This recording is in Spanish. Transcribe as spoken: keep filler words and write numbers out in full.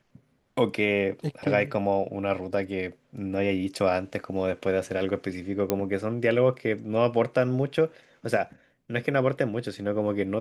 O que Es hagáis que, como una ruta que no hayáis dicho antes, como después de hacer algo específico, como que son diálogos que no aportan mucho. O sea, no es que no aporten mucho, sino como que no